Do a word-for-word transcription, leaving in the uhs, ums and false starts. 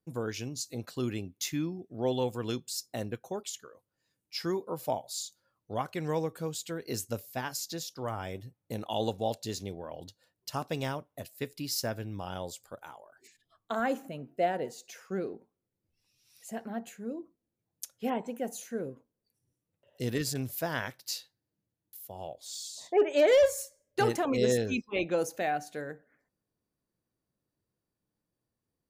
versions, including two rollover loops and a corkscrew. True or false? Rock and Roller Coaster is the fastest ride in all of Walt Disney World, topping out at fifty-seven miles per hour. I think that is true. Is that not true? Yeah, I think that's true. It is, in fact, false. It is? Don't it tell me is. The Speedway goes faster.